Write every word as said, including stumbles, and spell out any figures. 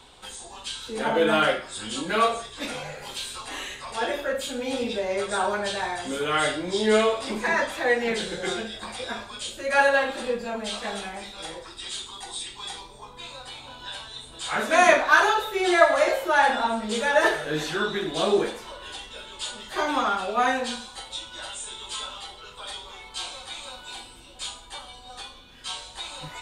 I'd be like, nope. What if it's me, babe, not one of them? Be like, nope. You can't turn it good. So you gotta learn to do Jamaican right? I babe, I don't feel your waistline on me. You gotta. As you're below it. Come on, one.